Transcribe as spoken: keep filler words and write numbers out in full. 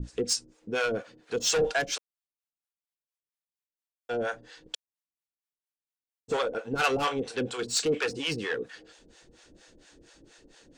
it's the the salt actually uh, so not allowing it to them to escape as easier.